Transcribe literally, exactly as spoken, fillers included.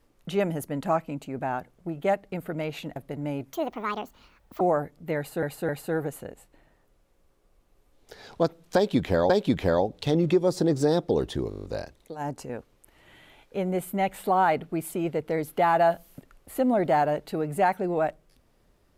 Jim has been talking to you about, we get information have been made to the providers for their ser ser services. Well, thank you, Carol. Thank you, Carol. Can you give us an example or two of that? Glad to. In this next slide, we see that there's data, similar data to exactly what